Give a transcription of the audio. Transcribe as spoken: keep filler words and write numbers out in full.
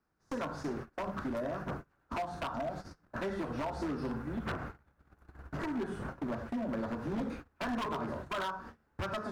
s'élancer, auriculaire, transparence, résurgence, et aujourd'hui, comme le sous couverture, on va y revenir, un beau variance. Voilà.